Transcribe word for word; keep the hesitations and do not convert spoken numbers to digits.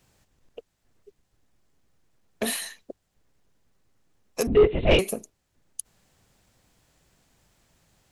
Perfeito.